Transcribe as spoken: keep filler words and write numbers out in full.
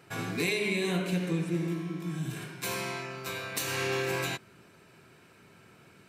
veia que é por vir.